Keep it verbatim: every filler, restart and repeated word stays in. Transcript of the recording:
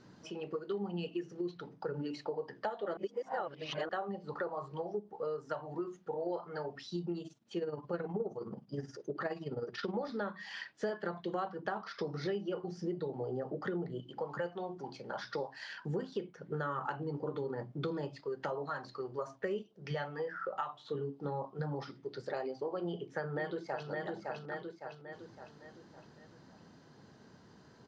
Ціні повідомлення із виступу кремлівського диктатора недавно, зокрема, знову заговорив про необхідність перемовин із Україною. Чи можна це трактувати так, що вже є усвідомлення у Кремлі і конкретно у Путіна, що вихід на адмінкордони Донецької та Луганської областей для них абсолютно не можуть бути зреалізовані, і це недосяжне, недосяжне, недосяжне, недосяжне, недосяжне.